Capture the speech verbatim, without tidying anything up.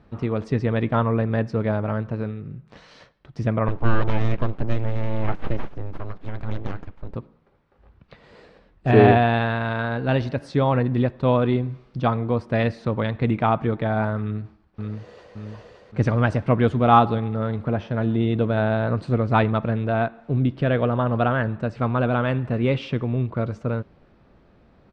qualsiasi americano là in mezzo che veramente sem- tutti sembrano un po' dei contadini razzesti, insomma, specialmente quelli bianchi, appunto. Sì. Eh, la recitazione degli attori, Django stesso, poi anche DiCaprio che, mm, mm, che secondo me si è proprio superato in, in quella scena lì dove, non so se lo sai, ma prende un bicchiere con la mano veramente, si fa male veramente, riesce comunque a restare